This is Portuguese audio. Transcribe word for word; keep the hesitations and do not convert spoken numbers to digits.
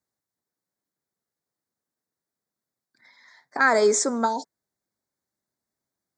Cara, isso mar